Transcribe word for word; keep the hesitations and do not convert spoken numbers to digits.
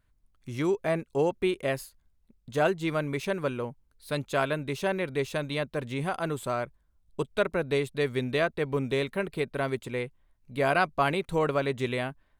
U N O P S ਜਲ ਜੀਵਨ mission ਵੱਲੋਂ ਸੰਚਾਲਨ ਦਿਸ਼ਾ ਨਿਰਦੇਸ਼ਾਂ ਦੀਆਂ ਤਰਜੀਹਾਂ ਅਨੁਸਾਰ ਉੱਤਰ ਪ੍ਰਦੇਸ਼ ਦੇ ਵਿੰਧਯਾ ਤੇ ਬੁੰਦੇਲਖੰਡ ਖੇਤਰਾਂ ਵਿਚਲੇ ਗਿਆਰਾਂ ਪਾਣੀ ਥੋੜ ਵਾਲੇ ਜ਼ਿਲ੍ਹਿਆਂ